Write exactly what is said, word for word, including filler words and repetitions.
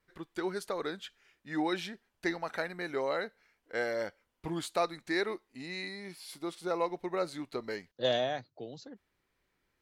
pro teu restaurante e hoje tem uma carne melhor é, pro estado inteiro e, se Deus quiser, logo pro Brasil também. É, com certeza.